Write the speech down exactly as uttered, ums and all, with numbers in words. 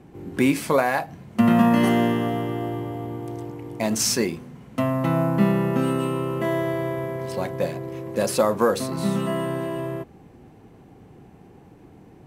B flat, and C. It's like that. That's our verses.